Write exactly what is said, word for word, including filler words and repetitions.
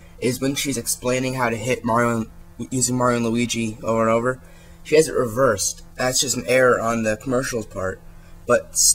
is when she's explaining how to hit Mario using Mario and Luigi over and over, she has it reversed. That's just an error on the commercial's part. But